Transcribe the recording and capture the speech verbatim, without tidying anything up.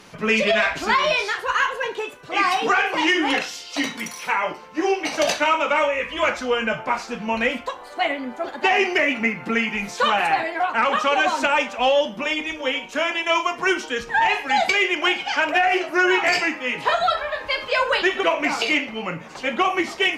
Bleeding accident. Playing, that's what happens when kids play. It's brand new, you stupid cow. You wouldn't be so calm about it if you had to earn the bastard money. Stop swearing in front of them. They made me bleeding swear. Stop swearing, out on a site all bleeding week, turning over Brewsters every bleeding week, and they ruin everything. two hundred and fifty a week. They've got me skinned, woman. They've got me skinned.